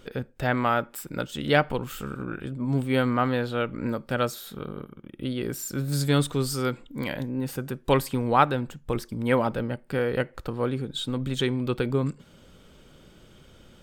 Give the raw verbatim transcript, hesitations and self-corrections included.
temat, znaczy ja poruszy, mówiłem mamie, że no teraz jest w związku z nie, niestety polskim ładem, czy polskim nieładem, jak, jak kto woli, chociaż no bliżej mu do tego